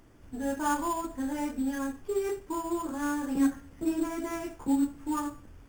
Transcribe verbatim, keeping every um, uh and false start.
ne vaudrait bien qui pour un rien s'il est des coups de poing.